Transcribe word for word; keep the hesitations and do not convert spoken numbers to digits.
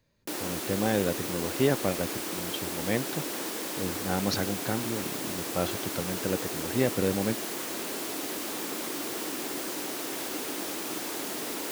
con el tema de la tecnología para que en su momento eh, nada más haga un cambio y me paso totalmente a la tecnología, pero de momento